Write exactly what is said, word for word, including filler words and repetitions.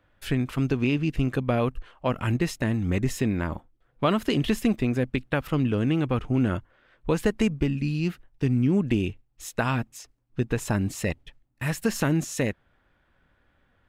different from the way we think about or understand medicine now. One of the interesting things I picked up from learning about Huna was that they believe the new day starts with the sunset. As the sun sets,